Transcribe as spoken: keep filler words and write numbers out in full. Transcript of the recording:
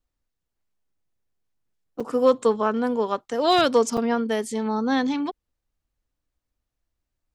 어, 그것도 맞는 것 같아. 우울도 저면되지만은 행복